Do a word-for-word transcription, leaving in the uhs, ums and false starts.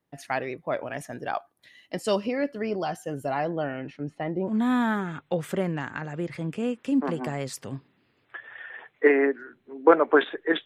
next Friday report when I send it out. And so here are three lessons that I learned from sending. Una ofrenda a la Virgen. ¿Qué, qué implica uh-huh. esto? Eh, bueno, pues es